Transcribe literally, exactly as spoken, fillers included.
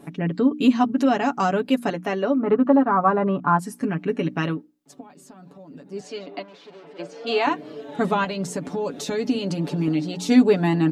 మాట్లాడుతూ ఈ హబ్ ద్వారా ఆరోగ్య ఫలితాల్లో మెరుగుదల రావాలని ఆశిస్తున్నట్లు తెలిపారు. It's why it's so important that this initiative is here, providing support to the Indian community, to women and